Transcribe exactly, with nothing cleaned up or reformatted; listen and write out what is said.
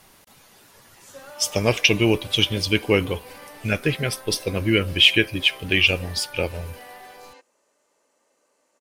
"Stanowczo było to coś niezwykłego i natychmiast postanowiłem wyświetlić podejrzaną sprawę."